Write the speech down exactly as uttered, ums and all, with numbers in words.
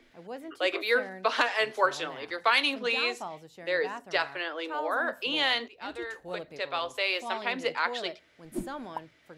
I wasn't like if you're unfortunately if you're finding fleas, there is definitely more. And the other quick tip I'll say is sometimes it actually when someone